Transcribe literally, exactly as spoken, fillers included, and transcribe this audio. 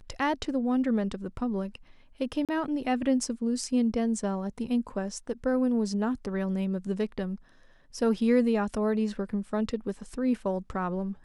To add to the wonderment of the public, it came out in the evidence of Lucien Denzel at the inquest that Berwin was not the real name of the victim, so here the authorities were confronted with a threefold problem: